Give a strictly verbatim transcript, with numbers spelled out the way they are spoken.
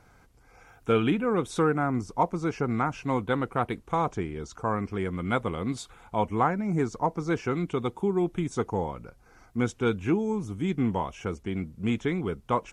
The leader of Suriname's opposition National Democratic Party is currently in the Netherlands, outlining his opposition to the Kourou Peace Accord. Mister Jules Wiedenbosch has been meeting with Dutch